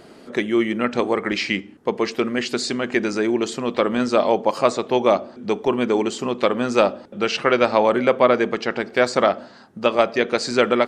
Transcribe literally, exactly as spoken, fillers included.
که یو یونټ ورکړی شي په پښتون مشته سیمه کې د ځای ولسونو ترمنځ او په خاصه توګه د کورمې د ولسونو ترمنځ د شخړې د هواري لپاره د پچټکتیا سره د غاتیا کسیزه ډله